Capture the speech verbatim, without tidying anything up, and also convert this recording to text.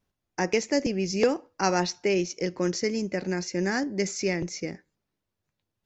Aquesta divisió abasteix el Consell Internacional de Ciència.